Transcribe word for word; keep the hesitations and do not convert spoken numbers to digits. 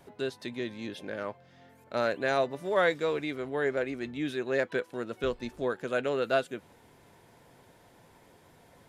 this to good use now. Uh, now, before I go and even worry about even using Lampet for the Filthy Fort, because I know that that's going to